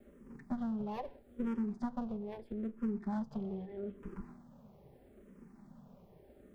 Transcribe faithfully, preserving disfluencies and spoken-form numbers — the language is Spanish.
Para hablar, la revista continúa siendo publicada hasta el día de hoy.